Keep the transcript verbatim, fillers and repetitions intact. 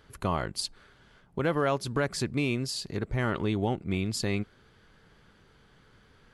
Guards. Whatever else Brexit means, it apparently won't mean saying